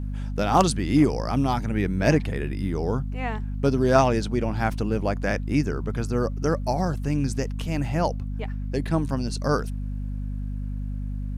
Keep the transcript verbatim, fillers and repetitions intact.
then I'll just be Eeyore. I'm not going to be a medicated Eeyore. Yeah. But the reality is we don't have to live like that either, because there there are things that can help. Yeah. That come from this earth.